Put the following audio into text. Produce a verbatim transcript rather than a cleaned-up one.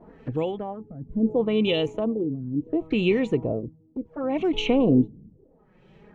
rolled off our Pennsylvania assembly line fifty years ago, it forever changed.